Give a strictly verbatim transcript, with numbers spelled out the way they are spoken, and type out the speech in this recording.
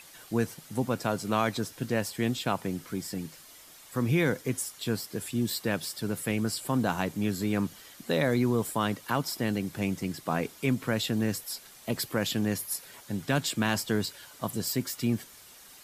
with Wuppertal's largest pedestrian shopping precinct. From here, it's just a few steps to the famous Von der Heydt Museum. There you will find outstanding paintings by Impressionists, Expressionists, and Dutch masters of the sixteenth